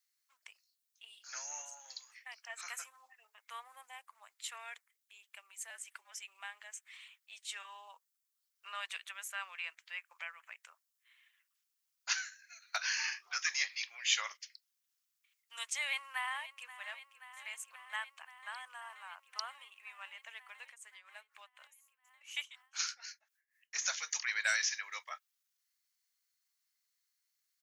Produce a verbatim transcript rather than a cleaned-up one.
okey. Y No. ja cas casi muero. Todo el mundo andaba como en short y camisa así como sin mangas, y yo no, yo yo me estaba muriendo, tuve que comprar ropa y todo. ¿No tenías ningún short? No llevé nada que fuera fresco, nada, nada, nada, nada. Toda mi mi maleta, recuerdo que hasta llevé unas botas. ¿Esta fue tu primera vez en Europa?